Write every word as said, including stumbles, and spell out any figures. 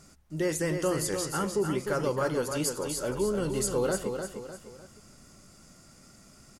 Desde entonces han publicado varios discos, algunos discográficos.